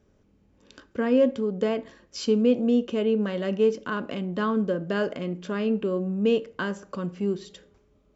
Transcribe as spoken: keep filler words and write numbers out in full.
Prior to that she made me carry my luggage up and down the belt and trying to make us confused